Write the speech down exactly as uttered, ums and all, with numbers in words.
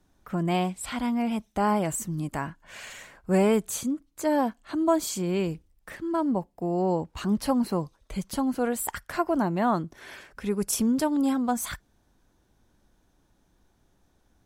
군의 사랑을 했다 였습니다. 왜 진짜 한 번씩 큰맘 먹고 방청소, 대청소를 싹 하고 나면 그리고 짐 정리 한번 싹